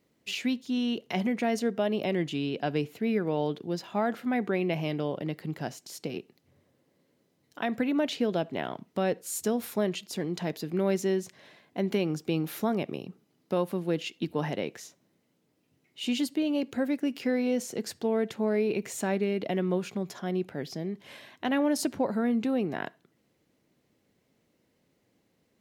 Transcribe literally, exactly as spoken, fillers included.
shrieky Energizer Bunny energy of a three-year-old was hard for my brain to handle in a concussed state. I'm pretty much healed up now, but still flinch at certain types of noises and things being flung at me, both of which equal headaches. She's just being a perfectly curious, exploratory, excited, and emotional tiny person, and I want to support her in doing that.